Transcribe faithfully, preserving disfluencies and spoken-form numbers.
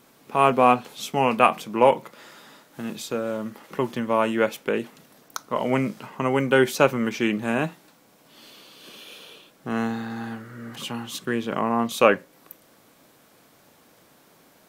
powered by a small adapter block, and it's um, plugged in via U S B. Got a win on a Windows seven machine here. Um, trying to squeeze it on. So